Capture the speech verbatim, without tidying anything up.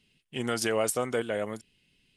y nos llevó hasta donde le habíamos.